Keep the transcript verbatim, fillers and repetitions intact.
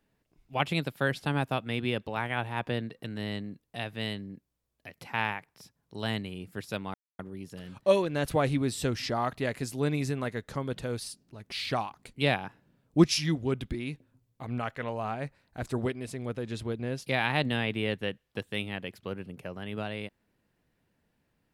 watching it the first time, I thought maybe a blackout happened and then Evan attacked Lenny for some odd reason. Oh, and that's why he was so shocked. Yeah, because Lenny's in like a comatose like shock. Yeah. Which you would be. I'm not going to lie. After witnessing what they just witnessed. Yeah, I had no idea that the thing had exploded and killed anybody.